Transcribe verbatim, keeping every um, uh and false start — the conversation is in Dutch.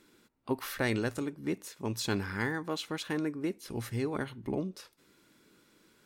ook vrij letterlijk wit, want zijn haar was waarschijnlijk wit of heel erg blond.